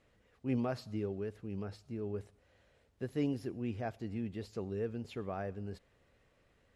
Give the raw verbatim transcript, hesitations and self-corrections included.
we must deal with. We must deal with the things that we have to do just to live and survive in this.